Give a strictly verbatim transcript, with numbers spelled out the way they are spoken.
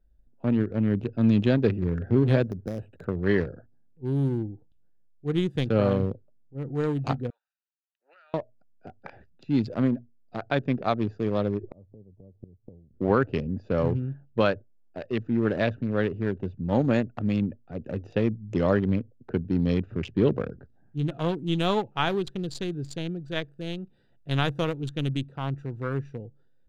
On your on your on the agenda here, who had the best career? Ooh, what do you think, Brian? So, Where where would I, you go? well, uh, geez, I mean, I, I think obviously a lot of these our favorite directors are still working. So, hmm but uh, if you were to ask me right here at this moment, I mean, I'd, I'd say the argument could be made for Spielberg. You know, oh, you know, I was going to say the same exact thing, and I thought it was going to be controversial.